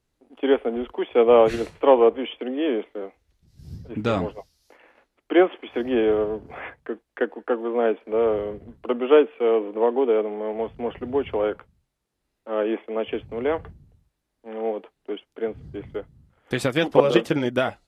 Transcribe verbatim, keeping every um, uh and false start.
Интересная дискуссия, да. Я сразу отвечу Сергею, если, если да. можно. В принципе, Сергей, как, как, как вы знаете, да, пробежать за два года, я думаю, может, может любой человек, если начать с нуля. Вот, то есть, в принципе, если... То есть ответ ну, положительный, да.